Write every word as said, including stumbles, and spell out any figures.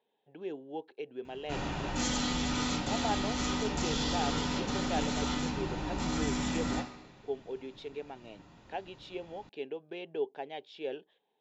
dwe wuok e dwe maler mamano nyiso ni Jo-Islam tieko ndalo ma gisebedo ka giweyo chiemo kuom odiechienge mang'eny, ka gichiemo kendo bedo kanyachiel